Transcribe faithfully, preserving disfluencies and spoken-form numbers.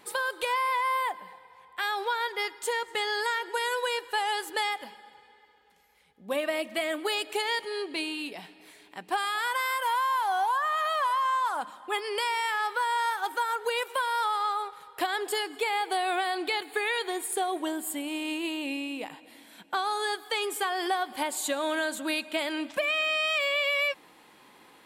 Forget, I want it to be like when we first met. Way back then we couldn't be apart at all. We never thought we'd fall, come together and get further, so we'll see. All the things our love has shown us we can be.